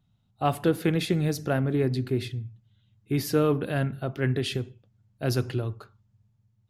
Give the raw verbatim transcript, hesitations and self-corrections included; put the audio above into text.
After finishing his primary education, he served an apprenticeship as a clerk.